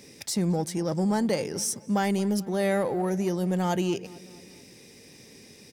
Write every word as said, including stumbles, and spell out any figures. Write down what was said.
to Multi-Level Mondays. My name is Blair, or the Illuminati.